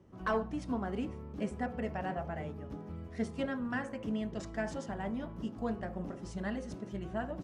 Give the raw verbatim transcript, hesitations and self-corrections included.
Autismo Madrid está preparada para ello. Gestiona más de quinientos casos al año y cuenta con profesionales especializados